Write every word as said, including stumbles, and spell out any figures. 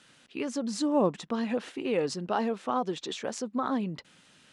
He is absorbed by her fears and by her father's distress of mind.